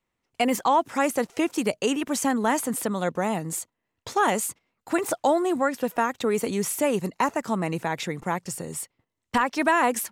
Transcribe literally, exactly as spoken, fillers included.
And is all priced at fifty to eighty percent less than similar brands. Plus, Quince only works with factories that use safe and ethical manufacturing practices. Pack your bags